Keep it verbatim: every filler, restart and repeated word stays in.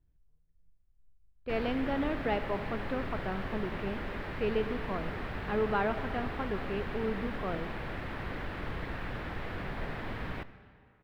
তেলেংগানাৰ প্ৰায় পঁসত্তৰ শতাংশ লোকে তেলেগু কয় আৰু বাৰ শতাংশ লোকে উৰ্দু কয়।